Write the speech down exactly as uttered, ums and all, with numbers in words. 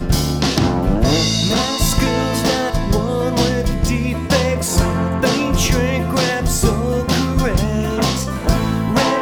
My skills not one with defects, they shrink wrap so correct.